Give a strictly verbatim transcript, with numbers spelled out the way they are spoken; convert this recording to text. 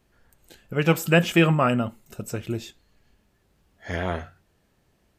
Aber ich glaube, Snatch wäre meiner, tatsächlich. Ja.